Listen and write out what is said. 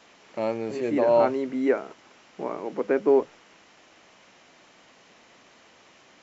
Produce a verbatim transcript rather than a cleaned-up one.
I see the honey bee ah, !wah! got potato